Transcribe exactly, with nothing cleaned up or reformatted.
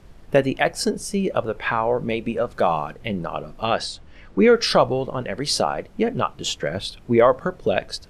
that the excellency of the power may be of God and not of us. We are troubled on every side, yet not distressed. We are perplexed,